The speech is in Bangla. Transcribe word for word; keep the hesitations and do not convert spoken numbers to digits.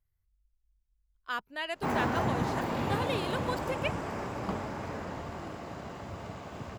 আপনার এত টাকা পয়সা তাহলে এলো কোত্থেকে?